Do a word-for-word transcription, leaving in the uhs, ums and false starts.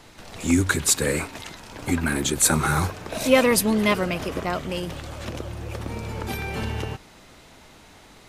You could stay. You'd manage it somehow. The others will never make it without me.